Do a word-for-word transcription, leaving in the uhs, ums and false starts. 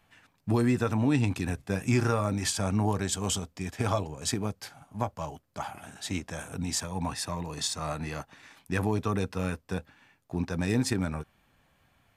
Voi viitata muihinkin, että Iranissa nuoriso osoitti, että he haluaisivat vapautta siitä niissä omissa oloissaan. Ja, ja voi todeta, että kun tämä ensimmäinen